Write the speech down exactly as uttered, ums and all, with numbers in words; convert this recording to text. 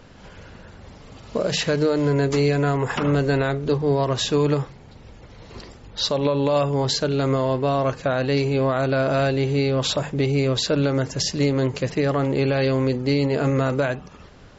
وأشهد أن نبينا محمدا عبده ورسوله صلى الله وسلم وبارك عليه وعلى آله وصحبه وسلم تسليما كثيرا إلى يوم الدين. أما بعد،